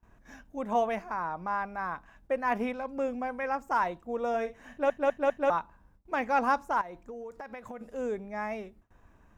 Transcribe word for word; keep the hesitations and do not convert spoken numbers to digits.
กูโทรไปหามันอ่ะเป็นอาทิตย์แล้วมึงมันไม่รับสายกูเลยแล้วแล้วแล้วมันก็รับสายกูแต่เป็นคนอื่นไง